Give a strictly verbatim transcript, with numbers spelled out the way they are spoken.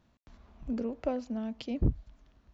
группа знаки